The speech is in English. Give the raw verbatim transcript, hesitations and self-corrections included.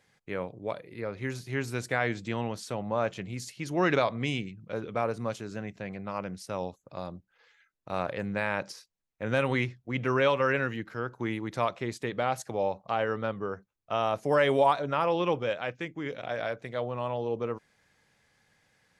you know, what, you know, here's, here's this guy who's dealing with so much, and he's, he's worried about me about as much as anything and not himself. Um, uh, and that, and then we, we derailed our interview, Kirk. We, we talked K-State basketball. I remember, uh, for a while, not a little bit. I think we, I, I think I went on a little bit of